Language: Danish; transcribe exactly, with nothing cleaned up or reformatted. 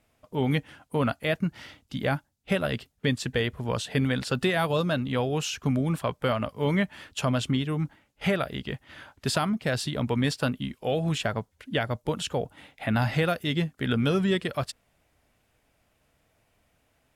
unge under atten, de er heller ikke vendt tilbage på vores henvendelser. Det er rådmanden i Aarhus Kommune fra Børn og Unge, Thomas Medum, heller ikke. Det samme kan jeg sige om borgmesteren i Aarhus, Jakob, Jakob Bundsgaard. Han har heller ikke villet medvirke og